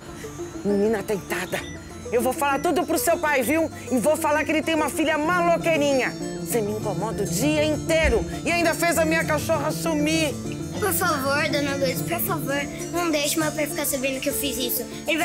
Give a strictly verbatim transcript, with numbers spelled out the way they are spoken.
Menina tentada. Eu vou falar tudo pro seu pai, viu? E vou falar que ele tem uma filha maloqueirinha. Você me incomoda o dia inteiro e ainda fez a minha cachorra sumir. Por favor, dona Lourdes, por favor, não deixe meu pai ficar sabendo que eu fiz isso. Ele vai